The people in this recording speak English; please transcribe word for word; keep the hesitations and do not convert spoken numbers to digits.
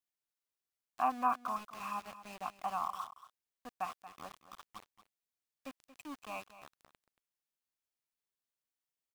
I'm not going to have it made up at all, suspected listlessly. It's too gay.